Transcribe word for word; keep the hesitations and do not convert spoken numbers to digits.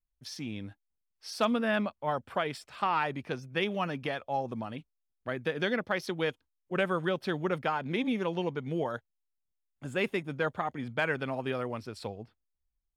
seen, some of them are priced high because they want to get all the money, right? They're going to price it with whatever a realtor would have gotten, maybe even a little bit more, as they think that their property is better than all the other ones that sold.